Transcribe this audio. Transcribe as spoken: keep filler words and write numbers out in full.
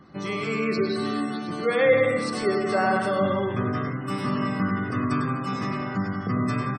Jesus, the greatest gift I know.